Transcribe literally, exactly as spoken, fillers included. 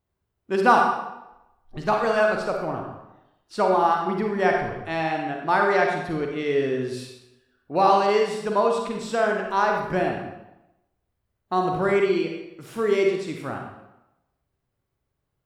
There's not. There's not really that much stuff going on. So uh, we do react to it. And my reaction to it is, while it is the most concerned I've been on the Brady free agency front,